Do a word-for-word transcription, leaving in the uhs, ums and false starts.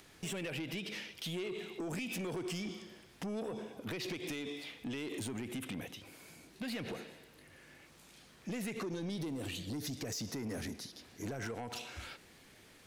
transition énergétique qui est au rythme requis pour respecter les objectifs climatiques. Deuxième point, les économies d'énergie, l'efficacité énergétique. Et là, je rentre